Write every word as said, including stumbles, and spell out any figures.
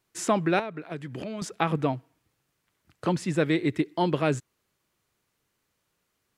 semblable à du bronze ardent, comme s'ils avaient été embrasés.